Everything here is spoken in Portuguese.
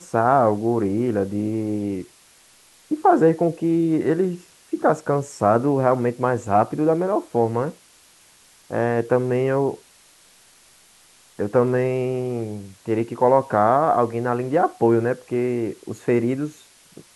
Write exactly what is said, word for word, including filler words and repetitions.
cansar o gorila, de, de fazer com que ele ficasse cansado realmente mais rápido da melhor forma, né? É, também eu, eu também teria que colocar alguém na linha de apoio, né? Porque os feridos